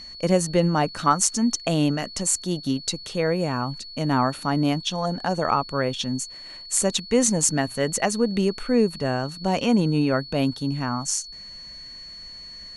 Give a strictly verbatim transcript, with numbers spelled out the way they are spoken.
It has been my constant aim at Tuskegee to carry out, in our financial and other operations, such business methods as would be approved of by any New York banking house.